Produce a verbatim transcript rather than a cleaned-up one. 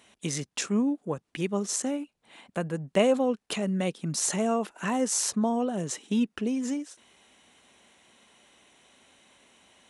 Is it true what people say, that the devil can make himself as small as he pleases?